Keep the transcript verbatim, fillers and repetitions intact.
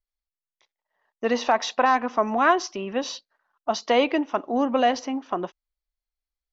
Der is faak sprake fan moarnsstivers as teken fan oerbelasting fan de